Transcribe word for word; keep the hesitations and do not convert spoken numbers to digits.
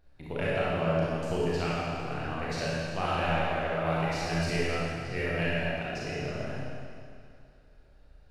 etänoilla futisharjoitteluun, oliko se lahden aika, joka vaatisi sen siirron eteenpäin siitä?